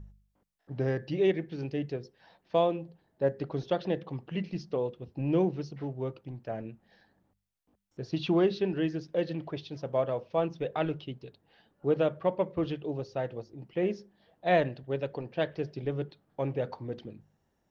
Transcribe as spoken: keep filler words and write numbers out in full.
The D A representatives found that the construction had completely stalled with no visible work being done. The situation raises urgent questions about how funds were allocated, whether proper project oversight was in place, and whether contractors delivered on their commitment.